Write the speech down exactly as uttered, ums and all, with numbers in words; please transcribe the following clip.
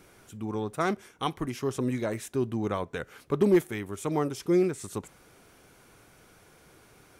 to do it all the time. I'm pretty sure some of you guys still do it out there. But do me a favor, somewhere on the screen, that's a subscribe.